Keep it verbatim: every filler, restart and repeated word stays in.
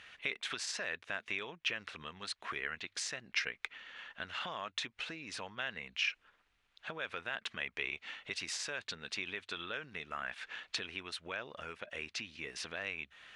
It was said that the old gentleman was queer and eccentric, and hard to please or manage. However that may be, it is certain that he lived a lonely life till he was well over eighty years of age.